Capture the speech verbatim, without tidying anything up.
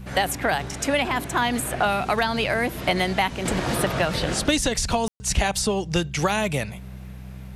That's correct. Two and a half times uh, around the Earth and then back into the Pacific Ocean. SpaceX calls its capsule the Dragon.